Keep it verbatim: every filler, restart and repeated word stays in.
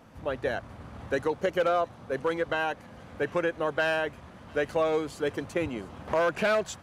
my deck. They go pick it up, they bring it back, they put it in our bag, they close, they continue. Our accounts